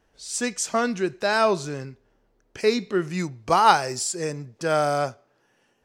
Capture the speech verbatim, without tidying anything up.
six hundred thousand pay-per-view buys. And uh,